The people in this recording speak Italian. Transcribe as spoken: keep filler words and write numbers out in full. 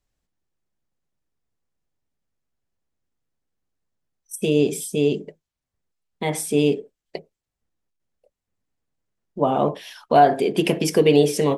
Sì, sì, eh sì. Wow, guarda, ti, ti capisco benissimo.